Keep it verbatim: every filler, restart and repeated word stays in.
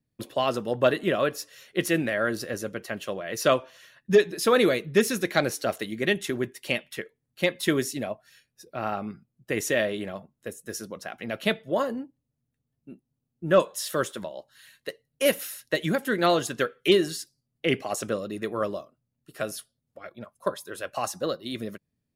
plausible, but it, you know, it's it's in there as, as a potential way. So, the, so anyway, this is the kind of stuff that you get into with Camp Two. Camp Two is, you know, um, they say, you know, this this is what's happening now. Camp One notes, first of all, that if that you have to acknowledge that there is a possibility that we're alone, because, well, you know, of course, there's a possibility, even if it's